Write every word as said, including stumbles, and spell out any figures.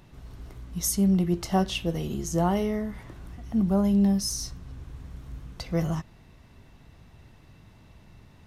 You seem to be touched with a desire and willingness to relax.